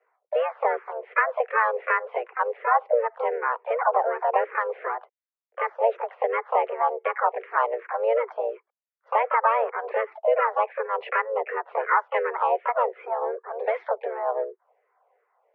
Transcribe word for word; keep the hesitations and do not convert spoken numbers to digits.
Bierjahr von zwanzig dreiundzwanzig am zweiten September in Oberursel bei Frankfurt. Das wichtigste Netzwerkevent der Corporate Finance Community. Seid dabei und trifft über sechshundert spannende Köpfe aus der M und A-Finanzierung und Restrukturierung.